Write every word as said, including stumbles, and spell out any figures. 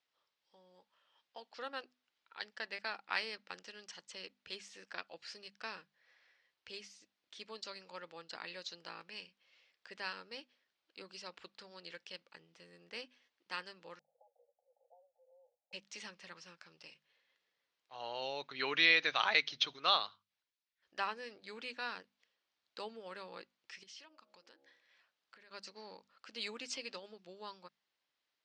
어. 어 그러면 아 그러니까 내가 아예 만드는 자체 베이스가 없으니까 베이스 기본적인 거를 먼저 알려준 다음에 그다음에 여기서 보통은 이렇게 만드는데 나는 뭐를 백지 상태라고 생각하면 돼. 어, 그 요리에 대해서 아예 기초구나. 나는 요리가 너무 어려워. 그게 실험 같거든. 그래가지고 근데 요리책이 너무 모호한 거야.